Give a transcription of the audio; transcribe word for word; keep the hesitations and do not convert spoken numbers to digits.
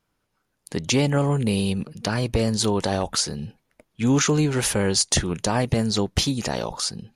The general name dibenzodioxin usually refers to dibenzo-P-dioxin.